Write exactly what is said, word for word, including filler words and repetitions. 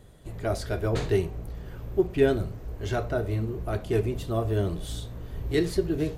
que Cascavel tem. O Piana já está vindo aqui há vinte e nove anos. E ele sempre vem